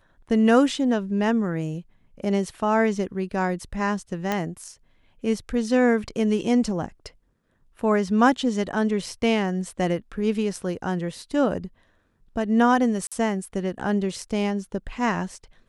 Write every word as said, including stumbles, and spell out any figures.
The notion of memory, in as far as it regards past events, is preserved in the intellect, for as much as it understands that it previously understood, but not in the sense that it understands the past